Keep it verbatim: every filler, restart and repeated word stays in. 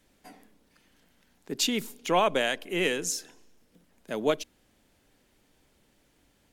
The chief drawback is that what